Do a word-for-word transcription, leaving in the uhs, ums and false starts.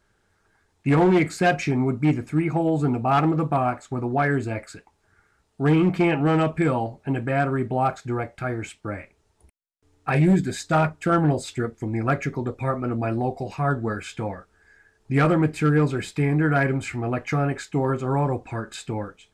The only exception would be the three holes in the bottom of the box where the wires exit. Rain can't run uphill, and the battery blocks direct tire spray. I used a stock terminal strip from the electrical department of my local hardware store. The other materials are standard items from electronic stores or auto parts stores.